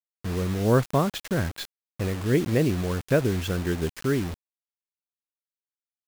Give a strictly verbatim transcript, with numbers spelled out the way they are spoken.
There were more fox tracks, and a great many more feathers under the tree.